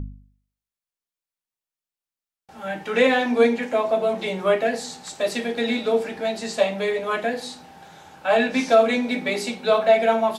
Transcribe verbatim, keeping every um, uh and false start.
Uh, today I am going to talk about the inverters, specifically low frequency sine wave inverters. I will be covering the basic block diagram of